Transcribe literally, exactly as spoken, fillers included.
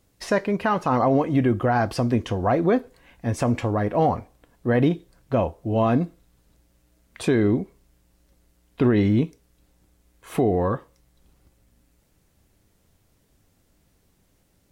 Second count time, I want you to grab something to write with and some to write on. Ready? Go. One, two, three, four,